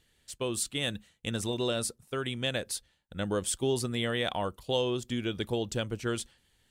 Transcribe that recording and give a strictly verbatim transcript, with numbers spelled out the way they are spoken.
exposed skin in as little as thirty minutes. A number of schools in the area are closed due to the cold temperatures.